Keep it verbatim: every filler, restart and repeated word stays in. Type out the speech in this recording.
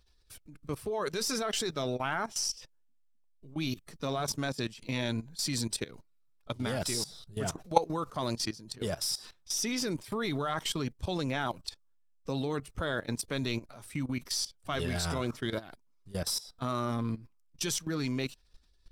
before, this is actually the last week, the last message in season two of Matthew, yes. yeah. which what we're calling season two. Yes. Season three, we're actually pulling out the Lord's Prayer and spending a few weeks, five yeah. weeks going through that. Yes. Um, just really make